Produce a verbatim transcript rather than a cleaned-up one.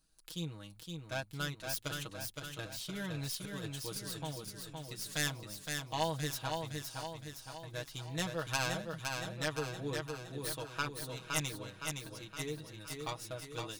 Keenly, keenly, that night especially, that here in this village was his home, his family, all his, all his, all his, and that he never had, never had, never would, never would so happily anyway, anyway, he did in his Cossack village.